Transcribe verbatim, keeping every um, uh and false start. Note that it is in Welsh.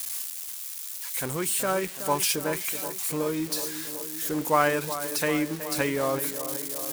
Canhwyllau Bolsiefic, Llwyd, Llwyn Gwair, Teim, Taeog.